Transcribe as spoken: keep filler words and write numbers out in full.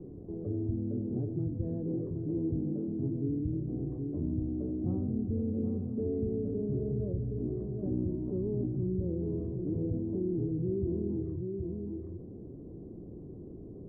like my daddy used to be. On Diddy's cigarette sounds so familiar to me.